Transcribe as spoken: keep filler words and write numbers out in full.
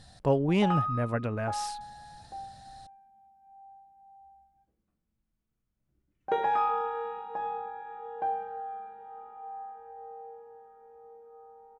but win nevertheless.